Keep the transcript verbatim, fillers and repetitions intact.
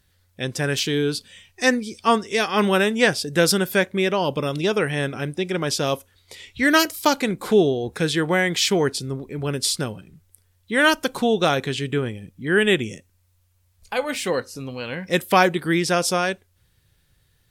and tennis shoes. And on on one end, yes, it doesn't affect me at all. But on the other hand, I'm thinking to myself, you're not fucking cool because you're wearing shorts in the when it's snowing. You're not the cool guy because you're doing it. You're an idiot. I wear shorts in the winter. At five degrees outside?